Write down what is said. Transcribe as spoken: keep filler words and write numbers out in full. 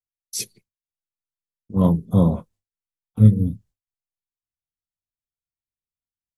어, 어, 음, 음.